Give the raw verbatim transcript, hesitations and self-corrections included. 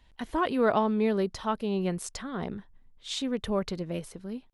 "I thought you were all merely talking against time," she retorted evasively.